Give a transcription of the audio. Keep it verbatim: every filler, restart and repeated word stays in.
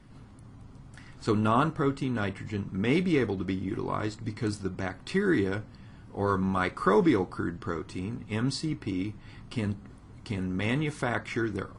So non-protein nitrogen may be able to be utilized because the bacteria or microbial crude protein, M C P, can, can manufacture their